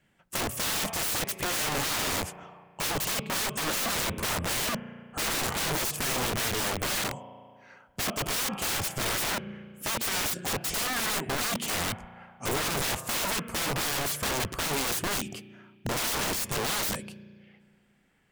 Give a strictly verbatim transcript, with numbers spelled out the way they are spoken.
from five to six p m live on Chico's variety program, Her Harvest Family Radio. But the podcast version features a ten-minute recap of one of our favorite programs from the previous week, minus the music.